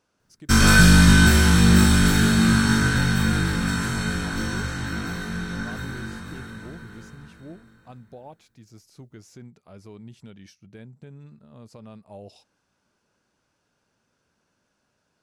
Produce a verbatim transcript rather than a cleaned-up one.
Es gibt an Bord dieses Zuges sind also nicht nur die Studentinnen, sondern auch